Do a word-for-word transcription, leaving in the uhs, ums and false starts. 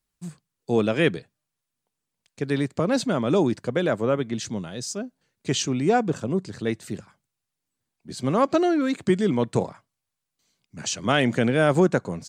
או לרבה. כדי להתפרנס מעמלו הוא התקבל לעבודה בגיל שמונה עשרה, כשוליה בחנות לכלי תפירה. בזמנו הפנוי הוא הקפיד ללמוד תורה. מהשמיים כנראה אהבו את הקונסט,